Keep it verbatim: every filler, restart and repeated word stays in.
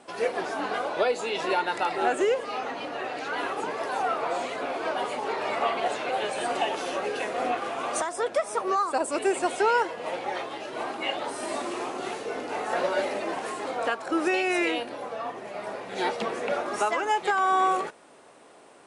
Oui, j'ai en attendant. Vas-y. Ça a sauté sur moi. Ça a sauté sur toi? T'as trouvé? Bravo Nathan.